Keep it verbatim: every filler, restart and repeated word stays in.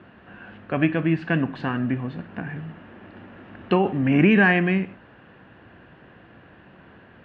कभी कभी इसका नुकसान भी हो सकता है। तो मेरी राय में